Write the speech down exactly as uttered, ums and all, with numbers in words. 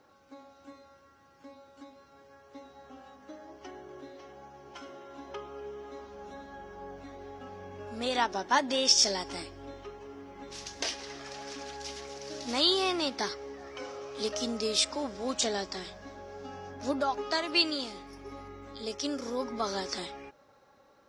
मेरा पापा देश चलाता है, नहीं है नेता, लेकिन देश को वो चलाता है। वो डॉक्टर भी नहीं है, लेकिन रोग भगाता है।